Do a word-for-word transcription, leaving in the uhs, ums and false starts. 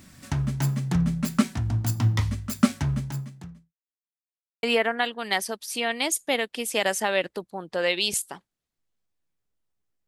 Me dieron algunas opciones, pero quisiera saber tu punto de vista.